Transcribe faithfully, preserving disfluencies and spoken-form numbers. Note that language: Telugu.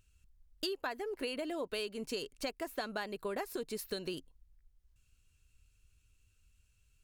ఈ పదం క్రీడలో ఉపయోగించే చెక్క స్తంభాన్ని కూడా సూచిస్తుంది.